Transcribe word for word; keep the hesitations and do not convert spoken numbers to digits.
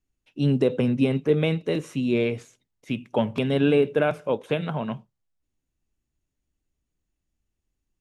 independientemente si es, si contiene letras obscenas o no.